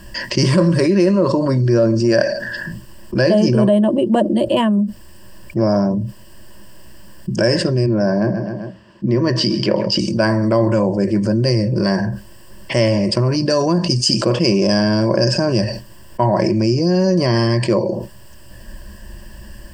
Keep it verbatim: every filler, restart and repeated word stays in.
Thì em thấy thế là không bình thường chị ạ. Đấy, đấy thì nó đấy nó bị bận đấy em. Vâng. Đấy cho nên là nếu mà chị kiểu chị đang đau đầu về cái vấn đề là hè cho nó đi đâu á, thì chị có thể à, gọi là sao nhỉ, hỏi mấy nhà kiểu